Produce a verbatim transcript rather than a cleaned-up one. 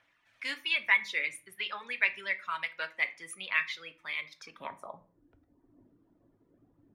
Goofy Adventures is the only regular comic book that Disney actually planned to cancel.